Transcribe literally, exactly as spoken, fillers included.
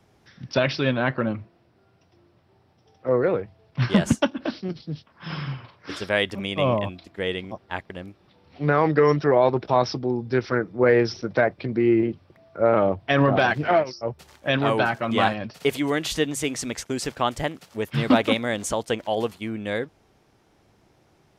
It's actually an acronym. Oh, really? Yes. It's a very demeaning oh. and degrading acronym. Now I'm going through all the possible different ways that that can be. Uh, and we're uh, back. Oh, oh. And we're oh, back on yeah. my end. If you were interested in seeing some exclusive content with Nearby Gamer insulting all of you nerd,